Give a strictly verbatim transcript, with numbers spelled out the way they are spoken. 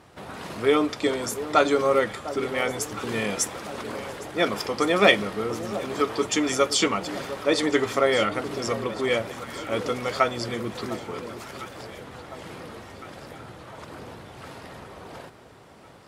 Wyjątkiem jest Tadzionorek, którym ja niestety nie jestem. Nie no, w to to nie wejdę, bo muszę to czymś zatrzymać. Dajcie mi tego frajera, chętnie zablokuję ten mechanizm jego truchu.